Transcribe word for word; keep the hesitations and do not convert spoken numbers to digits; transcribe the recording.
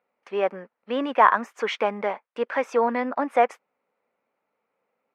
werden, weniger Angstzustände, Depressionen und Selbst